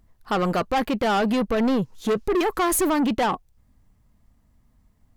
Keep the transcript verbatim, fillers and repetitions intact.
அவங்க அப்பா கிட்ட ஆர்கியூ பண்ணி எப்படியோ காசு வாங்கிட்டான்.